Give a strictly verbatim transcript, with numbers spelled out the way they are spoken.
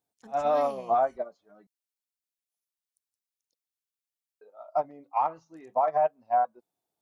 I'm Oh, trying. I got you. I, I mean, honestly, if I hadn't had this